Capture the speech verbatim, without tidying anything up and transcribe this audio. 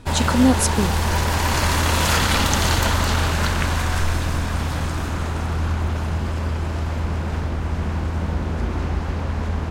She could not speak.